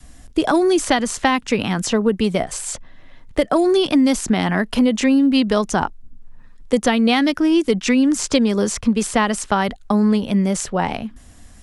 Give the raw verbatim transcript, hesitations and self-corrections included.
The only satisfactory answer would be this, that only in this manner can a dream be built up, that dynamically the dream stimulus can be satisfied only in this way.